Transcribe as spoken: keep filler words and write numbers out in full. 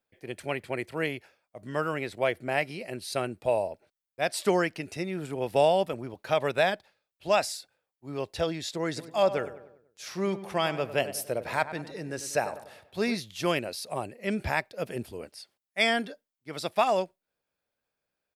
in twenty twenty-three of murdering his wife Maggie and son Paul. That story continues to evolve, and we will cover that. Plus, we will tell you stories of other true crime events that have happened in the South. Please join us on Impact of Influence and give us a follow